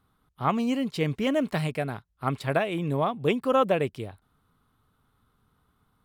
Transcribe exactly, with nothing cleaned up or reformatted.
ᱟᱢ ᱤᱧᱨᱮᱱ ᱪᱮᱢᱯᱤᱭᱚᱱ ᱮᱢ ᱛᱟᱦᱮᱸ ᱠᱟᱱᱟ ! ᱟᱢ ᱪᱷᱟᱰᱟ ᱤᱧ ᱱᱚᱶᱟ ᱵᱟᱹᱧ ᱠᱚᱨᱟᱣ ᱫᱟᱲᱮ ᱠᱮᱭᱟ ᱾